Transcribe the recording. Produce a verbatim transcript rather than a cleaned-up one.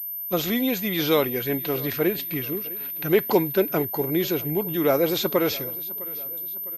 Les línies divisòries entre els diferents pisos també compten amb cornises motllurades de separació.